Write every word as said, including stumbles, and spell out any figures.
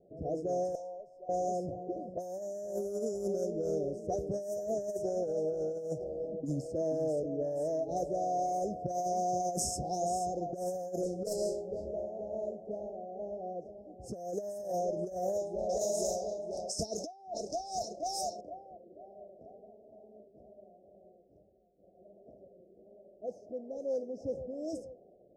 تزاشم آینه صفا ایثار یا ازل پس سردار یا جلال پس سالار یا سردار عشق من المشخص